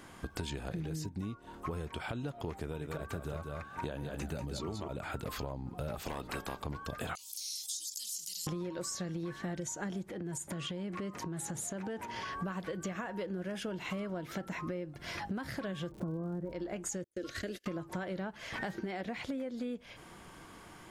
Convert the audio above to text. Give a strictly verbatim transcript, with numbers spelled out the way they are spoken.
متجهة إلى سيدني وهي تحلق وكذلك اعتدى يعني اعتداء مزعوم على أحد أفراد طاقم الطائرة. الفدرالية الأسترالية فارس قالت أنها استجابت مساء السبت بعد ادعاء بأنه الرجل حاول فتح باب مخرج الطوارئ الأكزت الخلفي للطائرة أثناء الرحلة يلي